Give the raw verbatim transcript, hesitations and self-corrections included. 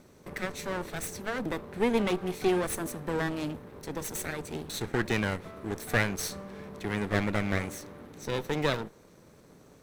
a cultural festival that really made me feel a sense of belonging to the society. Suhoor dinner with friends during the Ramadan month. So I think that